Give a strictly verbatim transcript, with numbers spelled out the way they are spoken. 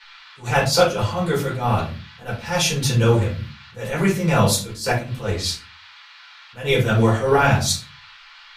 who had such a hunger for God and a passion to know him that everything else took second place. Many of them were harassed,